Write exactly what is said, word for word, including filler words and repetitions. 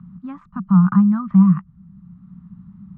Yes, Papa, I know that.